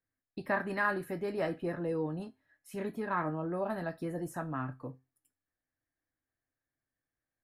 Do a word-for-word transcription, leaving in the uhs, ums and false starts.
I cardinali fedeli ai Pierleoni si ritirarono allora nella chiesa di San Marco.